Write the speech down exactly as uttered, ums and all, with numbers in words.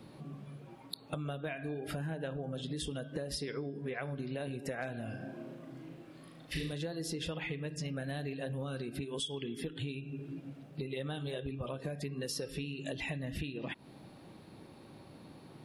أما بعد فهذا هو مجلسنا التاسع بعون الله تعالى في مجالس شرح متن منال الأنوار في أصول الفقه للإمام أبي البركات النسفي الحنفي رحمه